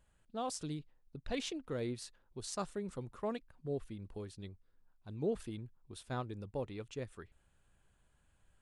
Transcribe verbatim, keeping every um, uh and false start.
Lastly, the patient Graves was suffering from chronic morphine poisoning, and morphine was found in the body of Jeffrey.